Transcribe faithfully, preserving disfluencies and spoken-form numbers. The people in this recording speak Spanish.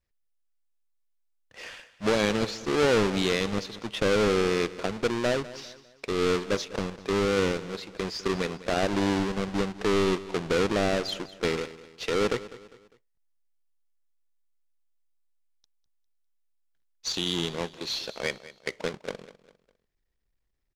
Bueno, estuvo bien, has escuchado de Candlelights, que es básicamente música instrumental y un ambiente con velas súper chévere. Sí, no, pues a ver, te cuento.